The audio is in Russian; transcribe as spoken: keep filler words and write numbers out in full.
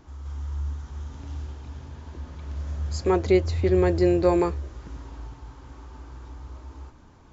смотреть фильм один дома